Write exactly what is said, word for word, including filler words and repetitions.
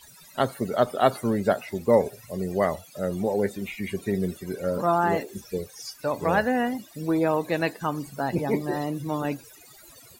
as for the, as, as for his actual goal, I mean, wow, um, what a way to introduce your team into the uh, right. Into, Stop yeah. right there. We are going to come to that, young man, Mike.